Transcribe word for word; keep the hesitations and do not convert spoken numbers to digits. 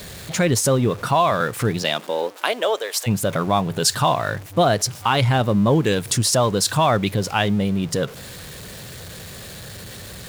Try to sell you a car, for example, I know there's things that are wrong with this car, but I have a motive to sell this car because I may need to